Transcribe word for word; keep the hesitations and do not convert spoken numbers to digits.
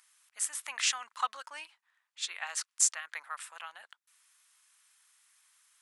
Is this thing shown publicly? She asked, stamping her foot on it.